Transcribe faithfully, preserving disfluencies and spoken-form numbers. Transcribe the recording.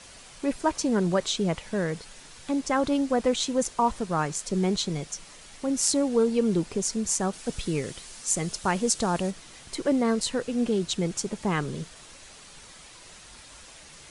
reflecting on what she had heard, and doubting whether she was authorized to mention it, when Sir William Lucas himself appeared, sent by his daughter to announce her engagement to the family.